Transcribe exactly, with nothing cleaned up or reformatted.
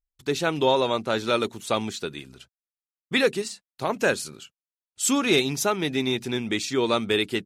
muhteşem doğal avantajlarla kutsanmış da değildir. Bilakis tam tersidir. Suriye, insan medeniyetinin beşiği olan bereketli